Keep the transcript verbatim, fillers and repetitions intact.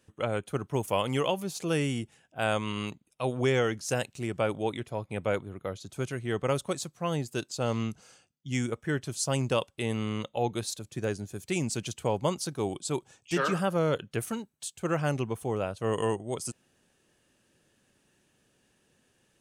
uh, Twitter profile, and you're obviously um, aware exactly about what you're talking about with regards to Twitter here, but I was quite surprised that um, you appear to have signed up in August of two thousand fifteen, so just twelve months ago. So did sure. you have a different Twitter handle before that, or, or what's the...